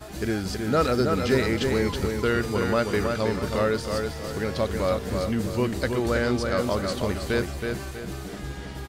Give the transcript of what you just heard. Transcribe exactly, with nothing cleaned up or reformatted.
It is none other than J H Wade the third, one of my favorite comic book artists. We're going to talk about his new book, Echolands, out August twenty-fifth.